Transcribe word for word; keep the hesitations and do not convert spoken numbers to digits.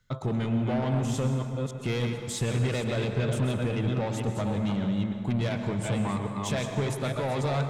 come un bonus che servirebbe alle persone per il post pandemia. Quindi ecco, insomma, c'è questa cosa